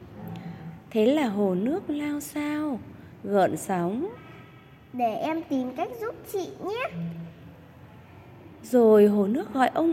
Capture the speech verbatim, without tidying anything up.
Thế là hồ nước lao xao, gợn sóng. Để em tìm cách giúp chị nhé. Rồi hồ nước gọi ông